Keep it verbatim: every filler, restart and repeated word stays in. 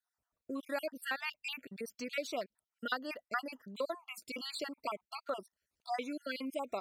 उलट जालें एक डिस्टिलेशन मागीर आनीक दोन डिस्टिलेशन काडटकच तो यू एन जाता.